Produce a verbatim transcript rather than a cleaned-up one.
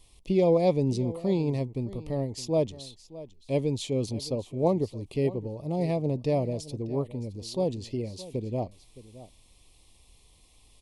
P O Evans and Crean have been preparing sledges. Evans shows himself wonderfully capable, and I haven't a doubt as to the working of the sledges he has fitted up.